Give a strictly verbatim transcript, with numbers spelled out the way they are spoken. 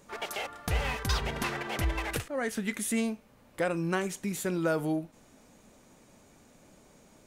Alright, so you can see, got a nice decent level.